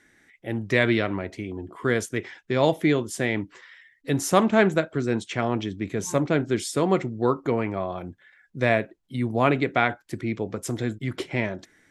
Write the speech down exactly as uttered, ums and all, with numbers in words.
and Debbie on my team and Chris, they they all feel the same. And sometimes that presents challenges because sometimes there's so much work going on that you want to get back to people, but sometimes you can't.